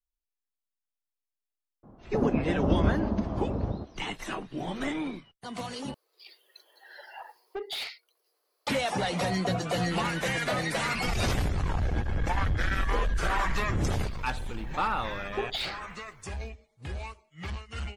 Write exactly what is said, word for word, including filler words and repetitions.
You wouldn't hit a woman. Who? That's a woman? Yeah, like dun dun dun dun dun dun dun. Has flipado, eh.